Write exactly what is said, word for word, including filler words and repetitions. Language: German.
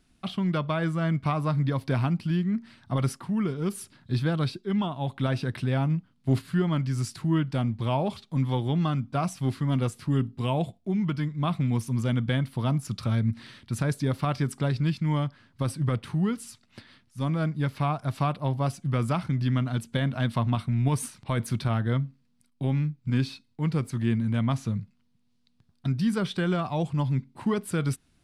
dabei sein, ein paar Sachen, die auf der Hand liegen. Aber das Coole ist, ich werde euch immer auch gleich erklären, wofür man dieses Tool dann braucht und warum man das, wofür man das Tool braucht, unbedingt machen muss, um seine Band voranzutreiben. Das heißt, ihr erfahrt jetzt gleich nicht nur was über Tools, sondern ihr erfahrt auch was über Sachen, die man als Band einfach machen muss heutzutage, um nicht unterzugehen in der Masse. An dieser Stelle auch noch ein kurzer Dis-